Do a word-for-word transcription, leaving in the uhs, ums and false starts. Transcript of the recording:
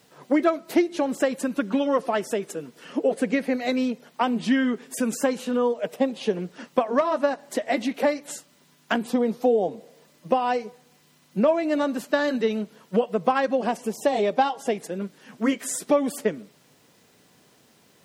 We don't teach on Satan to glorify Satan or to give him any undue sensational attention, but rather to educate and to inform by knowing and understanding what the Bible has to say about Satan. We expose him.